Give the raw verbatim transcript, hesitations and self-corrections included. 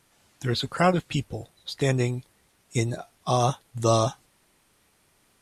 There is a crowd of people standing in a the